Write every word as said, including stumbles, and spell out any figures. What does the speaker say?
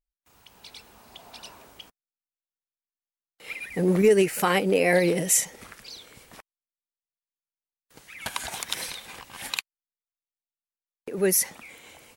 and really fine areas. It was